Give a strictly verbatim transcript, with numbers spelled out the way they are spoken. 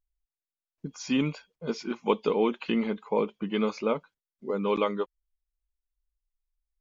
It seemed as if what the old king had called "beginner's luck" were no longer